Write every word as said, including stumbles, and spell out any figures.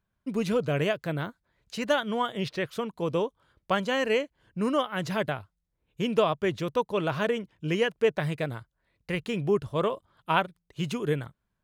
ᱵᱩᱡᱷᱟᱹᱣ ᱫᱟᱲᱮᱭᱟᱜ ᱠᱟᱱᱟ ᱪᱮᱫᱟᱜ ᱱᱚᱶᱟ ᱤᱱᱥᱴᱨᱩᱠᱥᱚᱱ ᱠᱚᱫᱚ ᱯᱟᱸᱡᱟᱭ ᱨᱮ ᱱᱩᱱᱟᱹᱜ ᱟᱡᱷᱟᱴᱟ ᱾ ᱤᱧ ᱫᱚ ᱟᱯᱮ ᱡᱚᱛᱚ ᱠᱚ ᱞᱟᱦᱟᱨᱮᱧ ᱞᱟᱹᱭᱟᱫ ᱯᱮ ᱛᱟᱦᱮᱸ ᱠᱟᱱᱟ ᱴᱨᱮᱠᱤᱝ ᱵᱩᱴ ᱦᱚᱨᱚᱜ ᱟᱨ ᱦᱤᱡᱩᱜ ᱨᱮᱱᱟᱜ ᱾